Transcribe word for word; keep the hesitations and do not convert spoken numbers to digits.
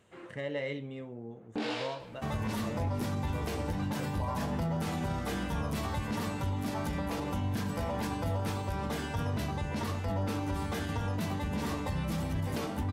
خيال علمي وفضاء بقى.